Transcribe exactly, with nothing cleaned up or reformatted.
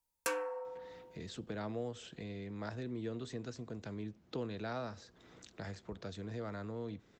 Eh, superamos eh, más del millón doscientas cincuenta mil toneladas las exportaciones de banano y